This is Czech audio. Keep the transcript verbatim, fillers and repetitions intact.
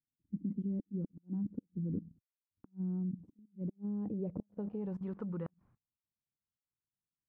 Myslím si, že jo, dvanáctou epizodu. A jsem zvědavá, jak moc velký rozdíl to bude.